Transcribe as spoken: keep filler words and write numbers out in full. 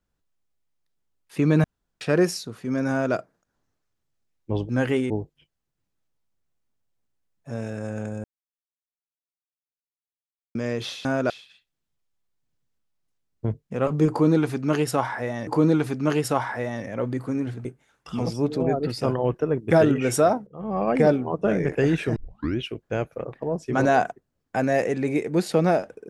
في منها شرس وفي منها لا. دماغي. مظبوط. آه ماشي آه لا. مم. يا رب يكون اللي في دماغي صح يعني، يكون اللي في دماغي صح يعني، يا رب يكون اللي في دماغي خلاص مظبوط بقى وجبته عرفت، انا صح. قلت لك كلب بتعيش. صح. اه ايوه، انا قلت كلب لك ايوه. بتعيش وبتعيش وبتاع، فخلاص ما يبقى هو. انا انا اللي جي... بص هو انا